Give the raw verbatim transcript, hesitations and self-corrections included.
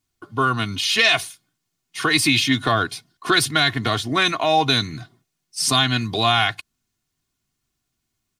Berman, Chef, Tracy Schuchart, Chris McIntosh, Lynn Alden, Simon Black,